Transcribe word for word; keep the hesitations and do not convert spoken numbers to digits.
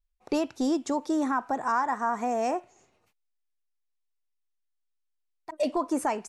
update की, जो कि यहाँ पर आ रहा है टाइको की साइट